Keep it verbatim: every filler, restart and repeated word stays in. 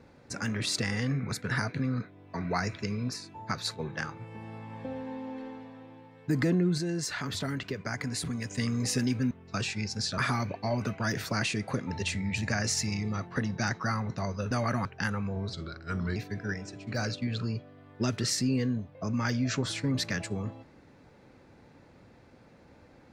to understand what's been happening and why things have slowed down. The good news is I'm starting to get back in the swing of things, and even plushies and stuff. I have all the bright flashy equipment that you usually guys see, my pretty background with all the, no, I don't have animals or the anime figurines that you guys usually love to see in my usual stream schedule.